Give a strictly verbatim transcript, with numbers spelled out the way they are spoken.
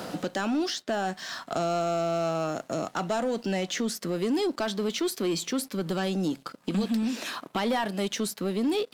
Потому что э, оборотное чувство вины, у каждого чувства есть чувство двойник. И угу. вот полярное чувство вины